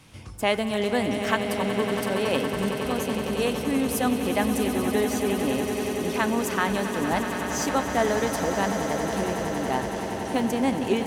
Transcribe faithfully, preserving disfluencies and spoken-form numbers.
자유당 연립은 각 정부 부처에 이 퍼센트의 효율성 배당 제도를 시행해 향후 사 년 동안 십억 달러를 절감한다는 계획입니다. 현재는 일